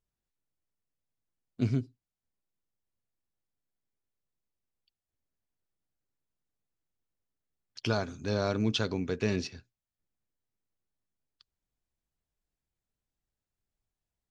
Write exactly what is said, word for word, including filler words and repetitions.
Ujú. Claro, debe haber mucha competencia.